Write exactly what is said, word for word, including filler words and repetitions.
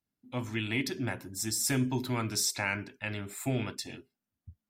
of related methods is simple to understand and informative.